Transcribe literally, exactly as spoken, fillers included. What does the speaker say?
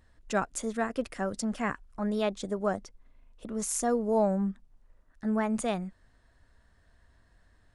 dropped his ragged coat and cap on the edge of the wood, it was so warm, and went in.